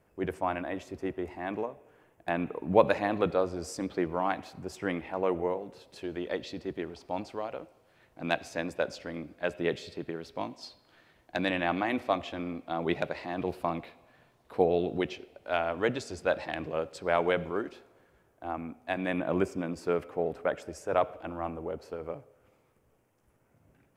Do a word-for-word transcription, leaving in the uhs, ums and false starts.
We define an H T T P handler, and what the handler does is simply write the string hello world to the H T T P response writer, and that sends that string as the H T T P response. And then in our main function, uh, we have a handle func call which uh, registers that handler to our web root, um, and then a listen and serve call to actually set up and run the web server.